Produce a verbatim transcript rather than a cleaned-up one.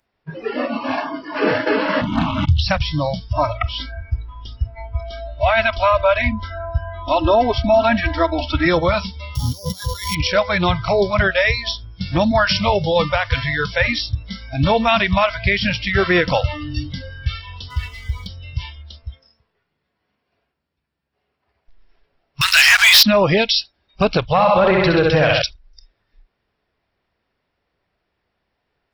Exceptional products. Why the plow, buddy? Well, no small engine troubles to deal with. No backbreaking shoveling on cold winter days. No more snow blowing back into your face. And no mounting modifications to your vehicle. When the heavy snow hits, put the Plow Buddy to the test.